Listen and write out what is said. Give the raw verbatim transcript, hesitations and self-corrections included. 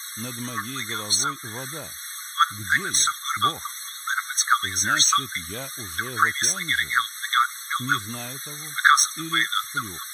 Над моей головой вода. Где я, Бог? Значит, я уже в океане живу? Не знаю того или сплю?